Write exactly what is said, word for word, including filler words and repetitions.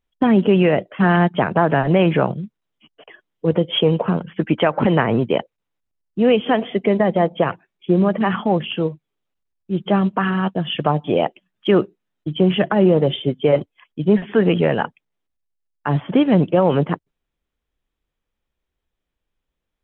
上一个月他讲到的内容，我的情况是比较困难一点，因为上次跟大家讲提摩太后书一章八到十八节，就已经是二月的时间，已经四个月了啊。Steven 跟我们谈